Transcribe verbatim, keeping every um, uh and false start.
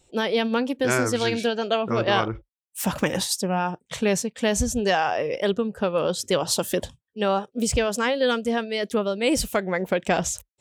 Nej, ja, Monkey Business, ja, ja, jeg ved ikke, om det var den, der var på. Ja, det var det. Fuck, men jeg synes, det var klasse. Klasse, sådan der øh, albumcover også. Det var så fedt. Nå, vi skal jo snakke lidt om det her med, at du har været med i så fucking mange podcasts.